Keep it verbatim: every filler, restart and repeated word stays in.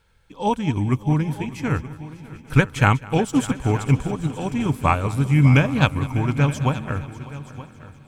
Audio recording feature. Clipchamp also supports important audio files that you may have recorded elsewhere.